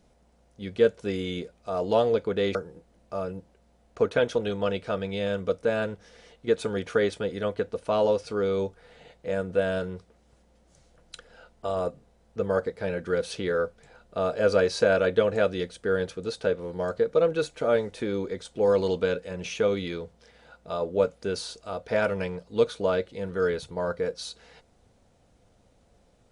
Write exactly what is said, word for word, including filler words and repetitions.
you get the uh, long liquidation, uh, potential new money coming in, but then you get some retracement, you don't get the follow through, and then uh, the market kind of drifts here. Uh, as I said, I don't have the experience with this type of a market, but I'm just trying to explore a little bit and show you uh, what this uh, patterning looks like in various markets.